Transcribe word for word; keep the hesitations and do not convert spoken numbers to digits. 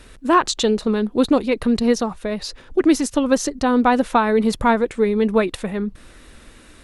That gentleman was not yet come to his office. Would Missus Tulliver sit down by the fire in his private room and wait for him?